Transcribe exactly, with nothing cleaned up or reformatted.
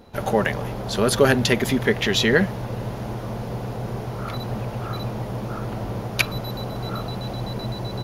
accordingly. So let's go ahead and take a few pictures here.